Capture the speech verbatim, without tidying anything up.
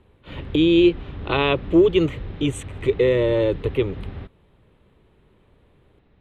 І е, пудінг із е, таким